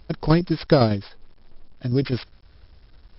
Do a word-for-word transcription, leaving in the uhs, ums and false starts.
not quite disguise, and which is